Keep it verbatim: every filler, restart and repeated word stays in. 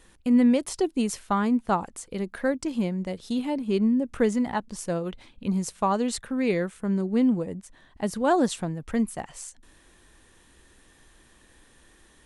In the midst of these fine thoughts, it occurred to him that he had hidden the prison episode in his father's career from the Winwoods as well as from the princess.